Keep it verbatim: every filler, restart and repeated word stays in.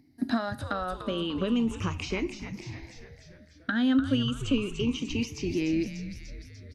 part of the women's collection, I am pleased to introduce to you